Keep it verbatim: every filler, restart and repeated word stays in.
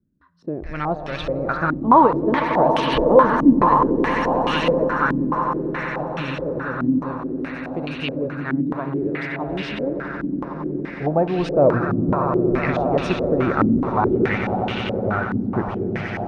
So when I was frustrating, I was kind of, oh, it's this person. Oh, this is good. Fitting people with the narrative I knew that was coming to it. Well, maybe we'll start with because she gets a pretty unflattering uh, description.